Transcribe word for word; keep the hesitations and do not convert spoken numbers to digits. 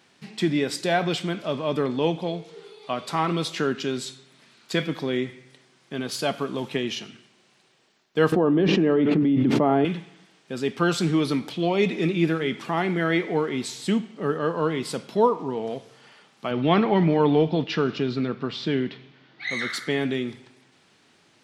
to the establishment of other local autonomous churches, typically in a separate location. Therefore, a missionary can be defined as a person who is employed in either a primary or a, sup- or, or, or a support role by one or more local churches in their pursuit of expanding